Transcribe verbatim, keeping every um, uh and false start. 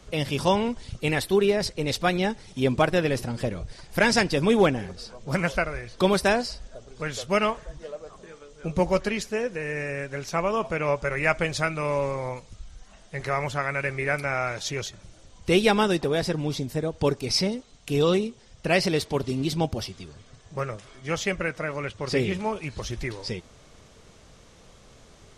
en Gijón, en Asturias, en España y en parte del extranjero. Fran Sánchez, muy buenas. Buenas tardes. ¿Cómo estás? Pues bueno, un poco triste de, del sábado, pero, pero ya pensando en que vamos a ganar en Miranda sí o sí. Te he llamado, y te voy a ser muy sincero, porque sé que hoy traes el sportinguismo positivo. Bueno, yo siempre traigo el sportinguismo sí. y positivo. Sí.